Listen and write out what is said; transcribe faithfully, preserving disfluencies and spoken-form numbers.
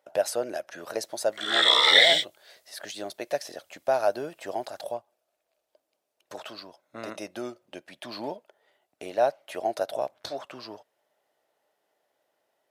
La personne la plus responsable du monde, c'est ce que je dis dans le spectacle, c'est-à-dire que tu pars à deux, tu rentres à trois. Pour toujours. Mmh. T'étais deux depuis toujours, et là, tu rentres à trois pour toujours.